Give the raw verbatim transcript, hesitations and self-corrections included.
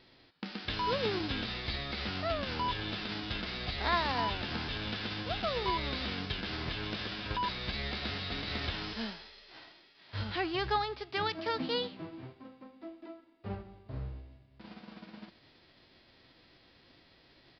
Are you going to do it, Cookie?